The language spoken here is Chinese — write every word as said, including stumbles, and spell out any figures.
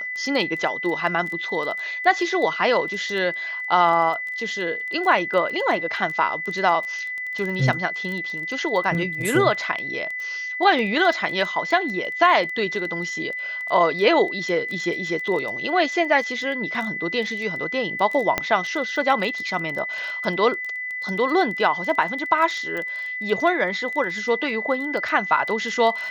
新的一个角度，还蛮不错的。那其实我还有就是呃，就是另外一个另外一个看法，不知道就是你想不想听一听？嗯、就是我感觉娱乐产业。嗯我感觉娱乐产业好像也在对这个东西，呃，也有一些一些一些作用。因为现在其实你看很多电视剧、很多电影，包括网上社社交媒体上面的很多很多论调，好像百分之八十已婚人士或者是说对于婚姻的看法都是说，